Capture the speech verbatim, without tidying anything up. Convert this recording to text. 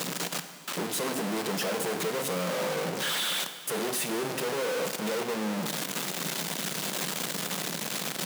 وصلت البيت ومش عارف ايه كده. ف فجيت في يوم كده جايب